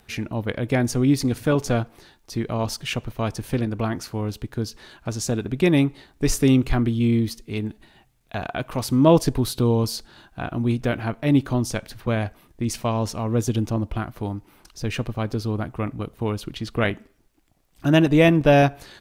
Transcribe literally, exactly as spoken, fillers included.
of it. Again, so we're using a filter to ask Shopify to fill in the blanks for us, because as I said at the beginning, this theme can be used in uh, across multiple stores, uh, and we don't have any concept of where these files are resident on the platform. So Shopify does all that grunt work for us, which is great. And then at the end there,